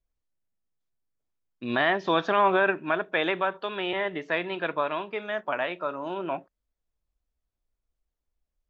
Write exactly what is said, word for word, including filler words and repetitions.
मैं सोच रहा हूँ, अगर मतलब पहले बात तो मैं ये डिसाइड नहीं कर पा रहा हूँ कि मैं पढ़ाई करूँ, नौकरी